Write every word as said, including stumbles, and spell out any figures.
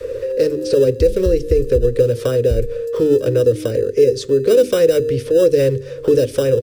And so I definitely think that we're going to find out who another fighter is. We're going to find out before then who that final